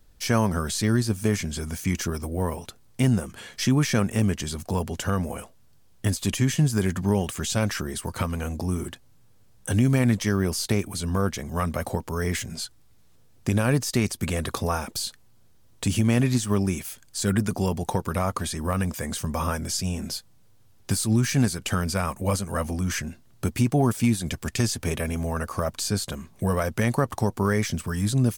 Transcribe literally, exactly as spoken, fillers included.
showing her a series of visions of the future of the world. In them, she was shown images of global turmoil. Institutions that had ruled for centuries were coming unglued. A new managerial state was emerging, run by corporations. The United States began to collapse. To humanity's relief, so did the global corporatocracy running things from behind the scenes. The solution, as it turns out, wasn't revolution, but people refusing to participate anymore in a corrupt system, whereby bankrupt corporations were using the